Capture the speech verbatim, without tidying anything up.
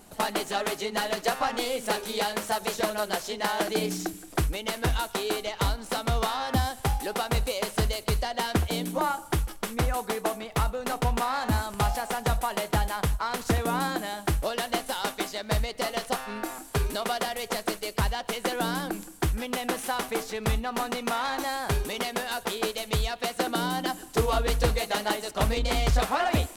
Japanese original Japanese Aki answer vision on national dish. Me name Aki the answer me wanna. Look at me face they fitter than him. What? Me ugly but me abu no pomana. Masha Sanja Paletana and Sherana. All of the selfish me me tell you something. Nobody reaches it because that is wrong. Me name selfish me no money man. Me name Aki the me a face man. Two of we together nice combination. Follow me.